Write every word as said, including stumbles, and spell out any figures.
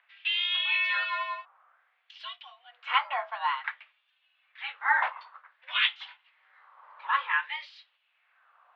Where's your supple and tender for that? Hey, Merv. What? Can I have this?